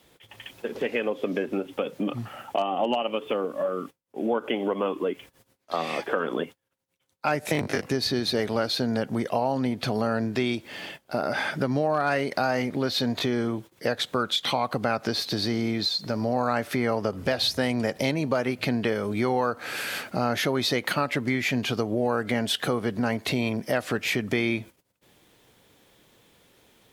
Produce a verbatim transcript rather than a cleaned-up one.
to, to handle some business, but uh, a lot of us are, are working remotely uh, currently. I think that this is a lesson that we all need to learn. The uh, the more I, I listen to experts talk about this disease, the more I feel the best thing that anybody can do, your, uh, shall we say, contribution to the war against COVID nineteen effort should be